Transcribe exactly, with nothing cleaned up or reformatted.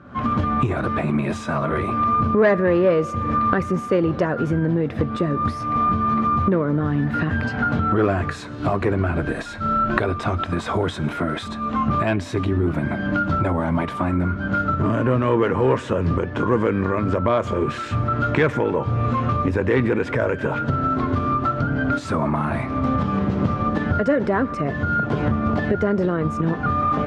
He ought to pay me a salary. Wherever he is, I sincerely doubt he's in the mood for jokes. Nor am I, in fact. Relax. I'll get him out of this. Gotta talk to this Whoreson first. And Siggy Reuven. Know where I might find them? I don't know about Whoreson, but Reuven runs a bathhouse. Careful, though. He's a dangerous character. So am I. I don't doubt it. But Dandelion's not.